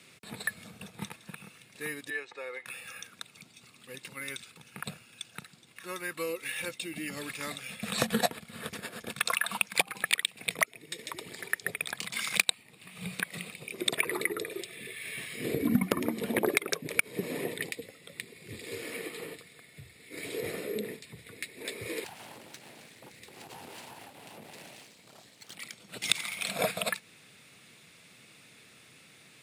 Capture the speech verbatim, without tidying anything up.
David Diaz Diving, May twentieth. Donate boat, F two D, Harbortown.